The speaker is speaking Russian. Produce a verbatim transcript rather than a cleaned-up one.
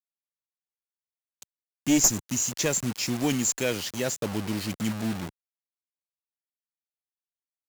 Песен, ты сейчас ничего не скажешь, я с тобой дружить не буду.